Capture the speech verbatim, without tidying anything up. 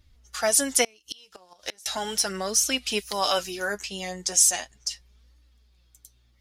Present-day Eagle is home to mostly people of European descent.